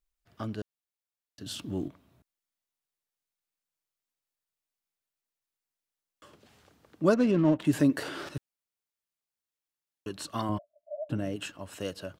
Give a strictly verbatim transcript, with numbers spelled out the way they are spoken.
under this wall. Whether or not you think the are an age of theatre,